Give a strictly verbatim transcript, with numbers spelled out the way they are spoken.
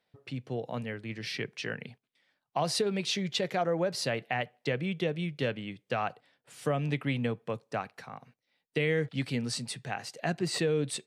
people on their leadership journey. Also, make sure you check out our website at w w w dot from the green notebook dot com. There, you can listen to past episodes,